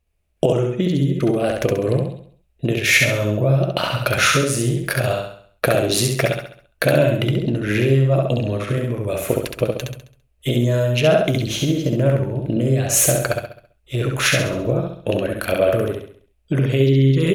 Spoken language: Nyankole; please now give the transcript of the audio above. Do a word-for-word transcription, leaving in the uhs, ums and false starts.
Orubiri rwa tooro nirushangwa aha kashozi ka Karuzika kandi nirureeba omu rurembo rwa Fotopoto. Enyanja eri haihi narwo n'eya Saka erikushangwa omuri Kabarore. Ruheriire